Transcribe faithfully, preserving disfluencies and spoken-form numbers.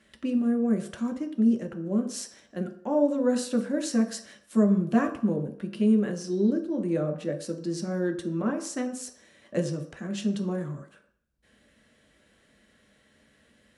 to be my wife taught it me at once, and all the rest of her sex from that moment became as little the objects of desire to my sense as of passion to my heart.